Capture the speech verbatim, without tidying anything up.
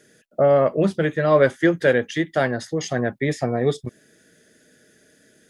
uh, usmjeriti na ove filtere čitanja, slušanja, pisanja i usmjeriti